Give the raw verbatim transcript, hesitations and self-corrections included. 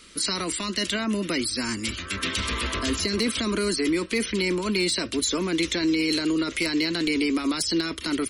Sara fantatra momba izany. Tsy andefitra amin'ireo izay miopefy ny moa ny sabotsy izao mandritra ny lanonam-pianiana ny eny Mahamasina mpitandro